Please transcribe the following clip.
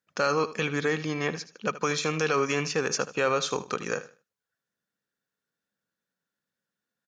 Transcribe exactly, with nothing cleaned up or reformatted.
Dado el virrey Liniers, la posición de la Audiencia desafiaba su autoridad.